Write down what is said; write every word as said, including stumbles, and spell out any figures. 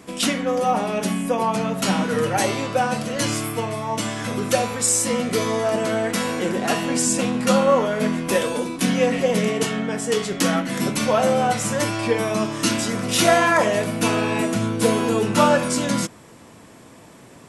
Given a lot of thought of how to write you back this fall. With every single letter, in every single word, there will be a hidden message about the boy loves a girl. Do you care if I don't know what to say?